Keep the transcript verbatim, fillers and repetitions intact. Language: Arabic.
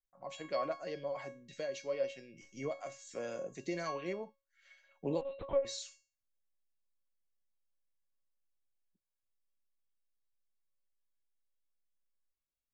ما اعرفش هيرجع ولا لا، يا اما واحد دفاعي شويه عشان يوقف آه، فيتينا وغيره. والله كويس.